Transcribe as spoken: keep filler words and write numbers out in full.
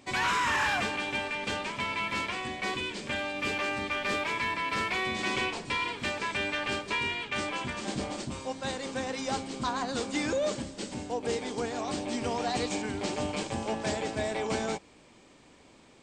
Oh, Betty, Betty, I love you. Oh, baby, well, you know that it's true.